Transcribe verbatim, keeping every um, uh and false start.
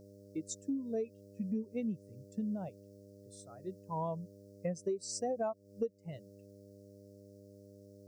"It's too late to do anything tonight," decided Tom as they set up the tent.